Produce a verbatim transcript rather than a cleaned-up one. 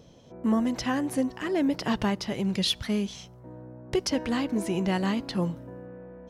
Momentan sind alle Mitarbeiter im Gespräch. Bitte bleiben Sie in der Leitung.